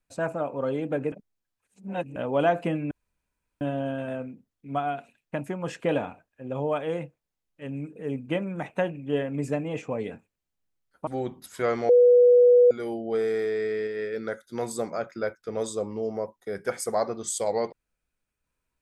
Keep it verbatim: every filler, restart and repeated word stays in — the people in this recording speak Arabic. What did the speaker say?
مسافة قريبة جدا، ولكن ما كان في مشكلة اللي هو ايه، الجيم محتاج ميزانية شوية. مظبوط، في موضوع وانك تنظم اكلك، تنظم نومك، تحسب عدد السعرات